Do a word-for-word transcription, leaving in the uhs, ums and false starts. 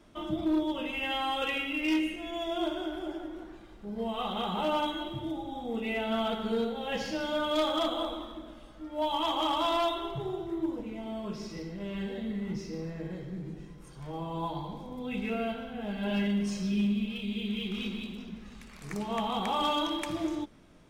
不了绿色，忘不了歌声，忘不了深深草原情，忘不